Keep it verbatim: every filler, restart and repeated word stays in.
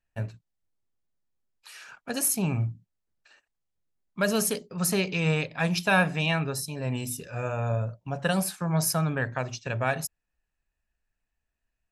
Mas assim, mas você, você, é, a gente está vendo, assim, Lenice, ah, uma transformação no mercado de trabalho.